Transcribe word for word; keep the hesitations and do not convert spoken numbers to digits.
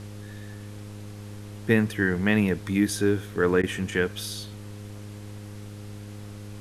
been through many abusive relationships.